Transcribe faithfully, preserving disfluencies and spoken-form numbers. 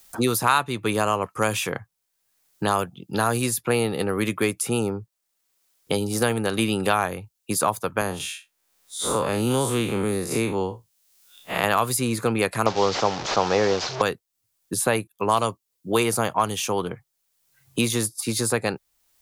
he was happy, but he had a lot of pressure. Now, now he's playing in a really great team, and he's not even the leading guy. He's off the bench. So, and he knows what he can bring to the table. And obviously, he's going to be accountable in some some areas, but it's like a lot of weight is not on his shoulder. He's just he's just like an